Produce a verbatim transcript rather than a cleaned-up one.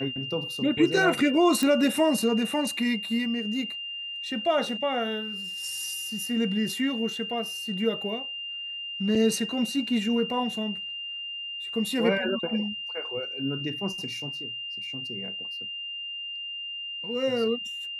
il a le temps de se Mais reposer putain, là. frérot, c'est la défense, c'est la défense qui, qui est merdique. Je sais pas, je sais pas euh, si c'est les blessures ou je sais pas si c'est dû à quoi, mais c'est comme si qu'ils jouaient pas ensemble. C'est comme s'il y avait Ouais, pas non, mais, de... frère, ouais, notre défense, c'est le chantier. C'est le chantier, il n'y a personne. Ouais, Personne. ouais.